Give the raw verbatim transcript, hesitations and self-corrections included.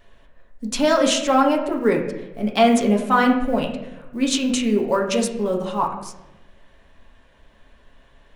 The tail is strong at the root and ends in a fine point, reaching to or just below the hocks.